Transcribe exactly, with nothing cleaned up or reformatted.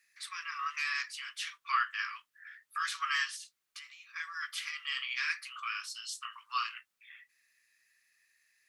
This one I'm gonna ask you a two-part now. First one is, did you ever attend any acting classes, number one?